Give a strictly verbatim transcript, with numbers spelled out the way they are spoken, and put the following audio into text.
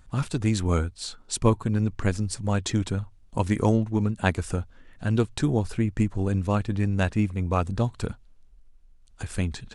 After these words, spoken in the presence of my tutor, of the old woman Agatha, and of two or three people invited in that evening by the doctor, I fainted.